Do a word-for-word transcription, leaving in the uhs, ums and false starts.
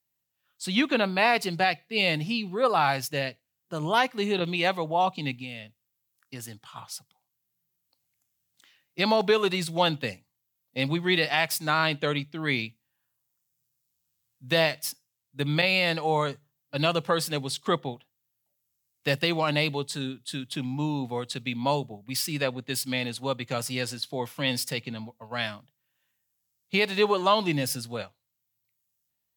So you can imagine back then, he realized that the likelihood of me ever walking again is impossible. Immobility is one thing. And we read in Acts nine thirty-three that the man or another person that was crippled, that they were unable to, to, to move or to be mobile. We see that with this man as well because he has his four friends taking him around. He had to deal with loneliness as well.